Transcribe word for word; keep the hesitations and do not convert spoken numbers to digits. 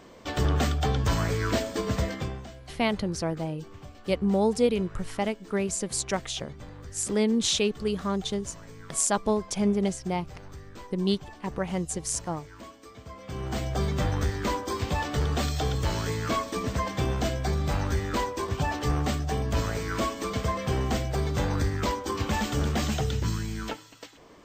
Phantoms are they, yet molded in prophetic grace of structure, slim, shapely haunches, a supple, tendinous neck, the meek, apprehensive skull.